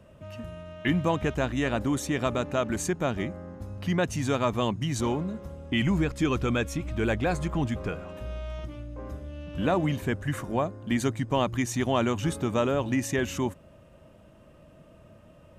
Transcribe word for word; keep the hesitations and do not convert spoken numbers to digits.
Une banquette arrière à dossier rabattable séparé, climatiseur avant bizone et l'ouverture automatique de la glace du conducteur. Là où il fait plus froid, les occupants apprécieront à leur juste valeur les sièges chauffants.